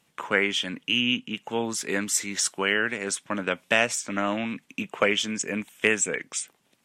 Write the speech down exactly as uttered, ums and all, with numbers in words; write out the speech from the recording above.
equation, E equals mc squared, is one of the best known equations in physics.